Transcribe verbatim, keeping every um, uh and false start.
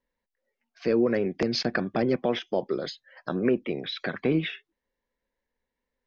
Feu una intensa campanya pels pobles, amb mítings, cartells...